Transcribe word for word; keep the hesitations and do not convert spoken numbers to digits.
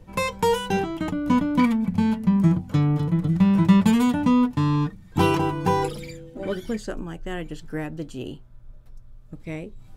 When you play something like that, I just grab the G. Okay?